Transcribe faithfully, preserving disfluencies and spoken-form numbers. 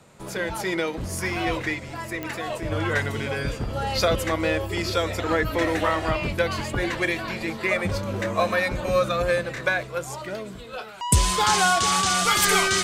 Tarantino, C E O baby, Sammy Tarantino, you already know what it is. Shout out to my man Feast, shout out to the Right Photo, Round Round Productions, stay with it, D J Damage, all my young boys out here in the back, let's go. Let's go!